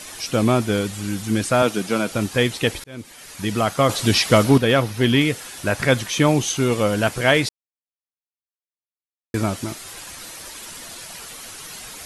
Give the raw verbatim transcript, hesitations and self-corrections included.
justement de, du, du message de Jonathan Toews, capitaine des Blackhawks de Chicago. D'ailleurs, vous pouvez lire la traduction sur euh, la presse présentement.